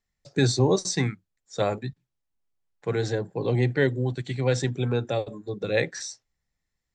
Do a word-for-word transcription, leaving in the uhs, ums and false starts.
Pessoas, sim, sabe? Por exemplo, quando alguém pergunta o que que vai ser implementado no Drex,